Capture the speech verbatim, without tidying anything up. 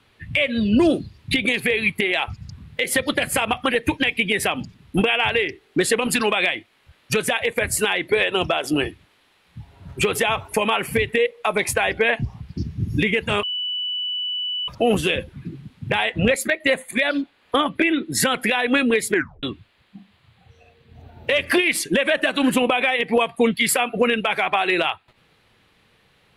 Et nous qui avons vérité. Et c'est peut-être ça, je demande tout le monde qui a ça. Je vais aller, mais c'est même si nous bagaille. Je dis à effet sniper dans la base. Je dis à faut mal fêter avec sniper. Il est en onze heures. Je respecte les frères en pile, j'entraille, moi, je respecte. Et Chris, levez tête tout le bagaille et puis vous avez qui ça, vous ne pouvez pas parler là.